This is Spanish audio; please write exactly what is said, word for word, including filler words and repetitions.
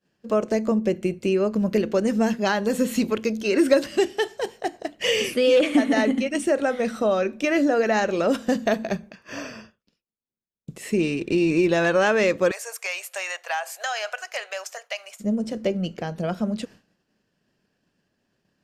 Deporte competitivo, como que le pones más ganas así porque quieres ganar, Sí, quieres ganar, quieres ser la mejor, quieres lograrlo. Sí, y, y la verdad, ve, por eso es que ahí estoy detrás. No, y aparte que me gusta el tenis, tiene mucha técnica, trabaja mucho